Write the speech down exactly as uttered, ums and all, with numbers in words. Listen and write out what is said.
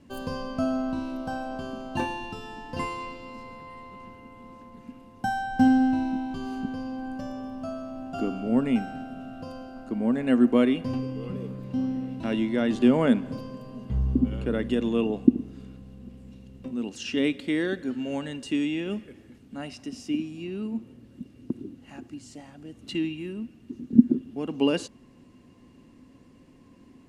Good morning. Good morning, everybody. Good morning. How you guys doing? Could I get a little, a little shake here? Good morning to you. Nice to see you. Happy Sabbath to you. What a blessing.